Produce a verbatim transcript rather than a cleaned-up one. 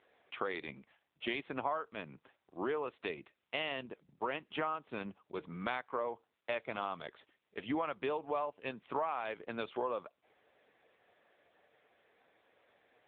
trading. Jason Hartman, real estate. And Brent Johnson with macroeconomics. If you want to build wealth and thrive in this world of